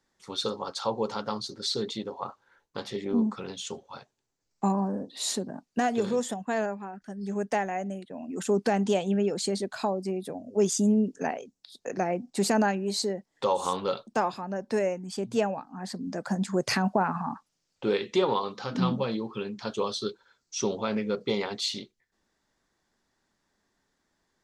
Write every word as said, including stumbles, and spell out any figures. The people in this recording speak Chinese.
辐射的话，超过它当时的设计的话，那这就可能损坏。嗯、哦，是的，那有时候损坏了的话，可能就会带来那种有时候断电，因为有些是靠这种卫星来来，就相当于是导航的，导航的，对，那些电网啊什么的，可能就会瘫痪哈。对，电网它瘫痪，有可能它主要是损坏那个变压器。